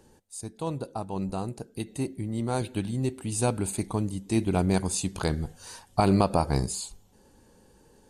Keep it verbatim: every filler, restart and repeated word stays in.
Cette onde abondante était une image de l'inépuisable fécondité de la Mère suprême, Alma Parens.